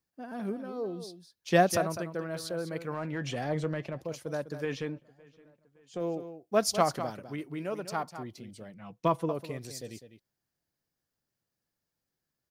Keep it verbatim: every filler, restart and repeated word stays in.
Uh, who knows? Jets, I don't think they're necessarily making a run. Your Jags are making a push for that division. So let's talk about it. We we know the top three teams right now: Buffalo, Kansas City.